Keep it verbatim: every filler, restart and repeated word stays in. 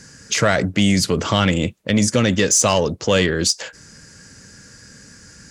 track bees with honey, and he's going to get solid players.